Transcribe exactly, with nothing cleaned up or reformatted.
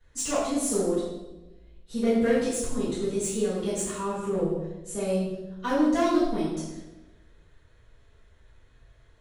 Struck his sword. He then broke its point with his heel against the hard floor, saying, "I will down the point."